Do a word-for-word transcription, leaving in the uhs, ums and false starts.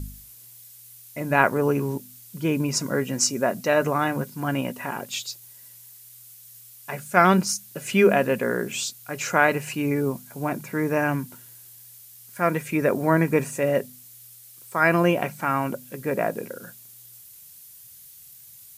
And that really gave me some urgency, that deadline with money attached. I found a few editors. I tried a few. I went through them, found a few that weren't a good fit. Finally, I found a good editor.